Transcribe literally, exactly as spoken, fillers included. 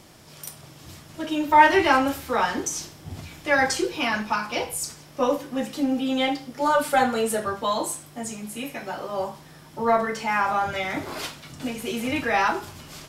Looking farther down the front, there are two hand pockets, both with convenient glove-friendly zipper pulls. As you can see, it's got that little rubber tab on there. Makes it easy to grab.